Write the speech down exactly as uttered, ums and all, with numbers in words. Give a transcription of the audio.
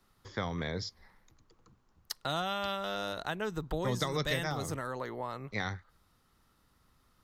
film is. Uh, I know The Boys well, in the Band was an early one. Yeah.